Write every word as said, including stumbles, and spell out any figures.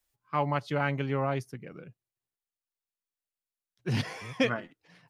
how much you angle your eyes together. Right.